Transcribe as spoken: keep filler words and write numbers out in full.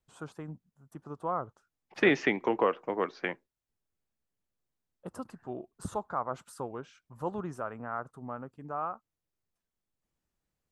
as pessoas têm tipo da tua arte. Sim, sim, concordo, concordo, sim. Então, tipo, só cabe às pessoas valorizarem a arte humana que ainda há